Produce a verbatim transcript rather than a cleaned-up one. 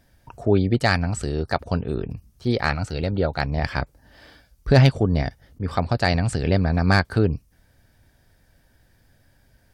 คุยวิจารณ์หนังสือกับคนอื่นที่อ่านหนังสือเล่มเดียวกันเนี่ยครับเพื่อให้คุณเนี่ยมีความเข้าใจหนังสือเล่มนั้นมากขึ้น